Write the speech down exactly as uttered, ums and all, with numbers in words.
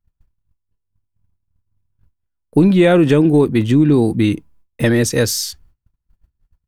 Ƙungiyaaru janngowoɓe Julowooɓe M S S